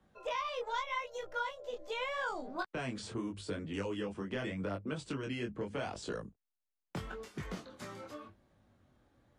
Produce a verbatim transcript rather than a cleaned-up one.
Day, what are you going to do? What? Thanks Hoops and Yo-Yo for getting that, Mister Idiot Professor.